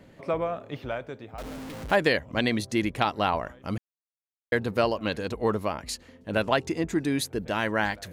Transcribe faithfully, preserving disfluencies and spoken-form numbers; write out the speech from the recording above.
Hi there, my name is Didi Kotlauer. I'm head of development at Ortovox, and I'd like to introduce the Diract